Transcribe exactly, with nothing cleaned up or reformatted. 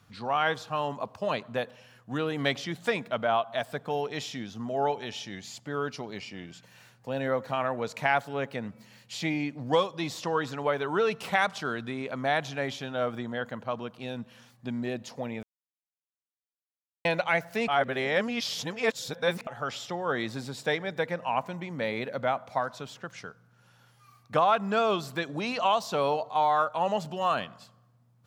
drives home a point that really makes you think about ethical issues, moral issues, spiritual issues. Flannery O'Connor was Catholic, and she wrote these stories in a way that really captured the imagination of the American public in the mid-twentieth. And I think her stories is a statement that can often be made about parts of Scripture. God knows that we also are almost blind.